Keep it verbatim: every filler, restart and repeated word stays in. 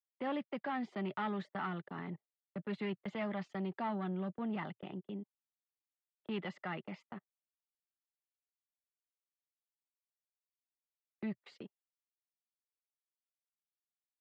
Te olitte kanssani alusta alkaen ja pysyitte seurassani kauan lopun jälkeenkin. Kiitos kaikesta. Yksi.